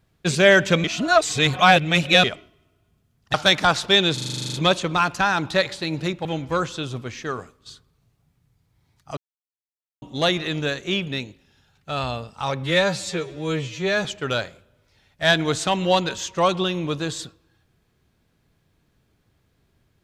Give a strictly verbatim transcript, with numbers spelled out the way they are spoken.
is there to see I had me get. I think I spend as much of my time texting people on verses of assurance. Late in the evening, uh, I guess it was yesterday, and with someone that's struggling with this